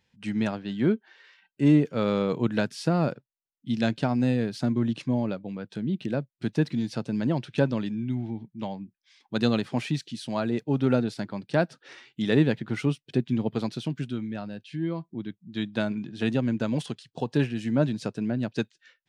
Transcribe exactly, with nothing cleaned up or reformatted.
du merveilleux et heu, au-delà de ça, il incarnait symboliquement la bombe atomique et là, peut-être que d'une certaine manière, en tout cas dans les nouveaux dans on va dire dans les franchises qui sont allées au-delà de cinquante-quatre, il allait vers quelque chose, peut-être une représentation plus de mère nature ou de de d'un j'allais dire même d'un monstre qui protège les humains d'une certaine manière. Peut-être